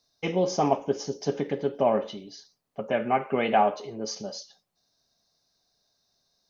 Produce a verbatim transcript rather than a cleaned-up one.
Label some of the certificate authorities, but they're not grayed out in this list.